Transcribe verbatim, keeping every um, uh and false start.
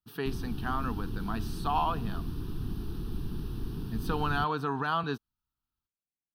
face encounter with him. I saw him. And so when I was around his